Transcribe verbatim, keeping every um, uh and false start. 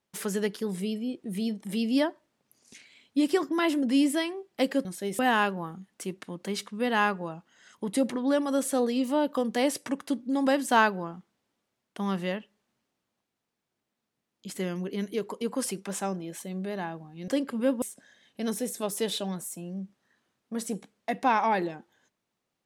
fazer daquilo vídeo, vídeo. E aquilo que mais me dizem é que eu não sei se é água. Tipo, tens que beber água. O teu problema da saliva acontece porque tu não bebes água. Estão a ver? Isto é mesmo... Eu, eu, eu consigo passar um dia sem beber água. Eu não tenho que beber... Eu não sei se vocês são assim. Mas tipo, epá, olha...